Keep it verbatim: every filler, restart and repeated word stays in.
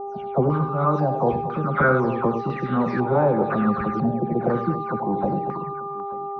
Согласно международному сообществу направило, что все сигналы Израиля о необходимости прекратить такую политику.